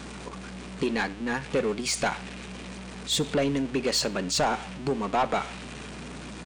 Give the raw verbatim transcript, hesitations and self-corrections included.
tinag na terorista. Supply ng bigas sa bansa bumababa.